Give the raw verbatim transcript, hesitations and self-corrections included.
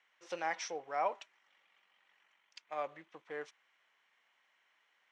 an actual route. Uh, be prepared.